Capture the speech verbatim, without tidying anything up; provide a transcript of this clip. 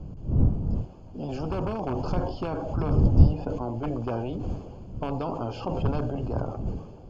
Il joue d'abord au Trachia Plovdiv en Bulgarie pendant un championnat bulgare.